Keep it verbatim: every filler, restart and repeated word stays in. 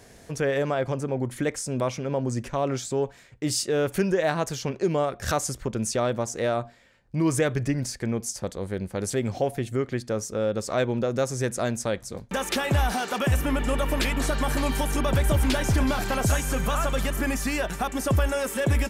Er, immer, er konnte immer gut flexen, war schon immer musikalisch so. Ich äh, finde, er hatte schon immer krasses Potenzial, was er nur sehr bedingt genutzt hat auf jeden Fall. Deswegen hoffe ich wirklich, dass äh, das Album, da, dass es jetzt allen zeigt so. Das keiner hat, aber es mir mit nur davon reden statt machen und Frust drüber wächst auf ein leicht gemacht. Das reichste was, aber jetzt bin ich hier, hab mich auf ein neues Level gezogen.